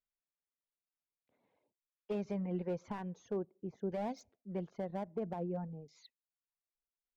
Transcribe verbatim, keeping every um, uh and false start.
És en el vessant sud i sud-est del Serrat de Baiones.